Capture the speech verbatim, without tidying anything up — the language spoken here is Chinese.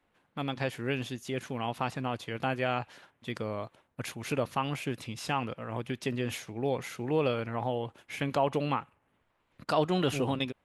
慢慢开始认识接触，然后发现到其实大家这个处事的方式挺像的，然后就渐渐熟络，熟络了，然后升高中嘛，高中的时候那个